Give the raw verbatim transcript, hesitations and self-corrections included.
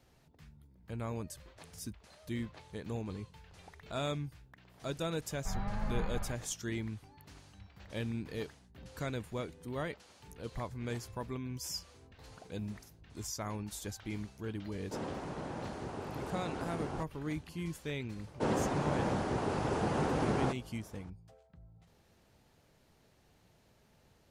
and I want to, to do it normally. Um, I've done a test, a test stream, and it kind of worked right, apart from those problems, and the sounds just being really weird. You can't have a proper E Q thing. It's annoying. You can't have an E Q thing.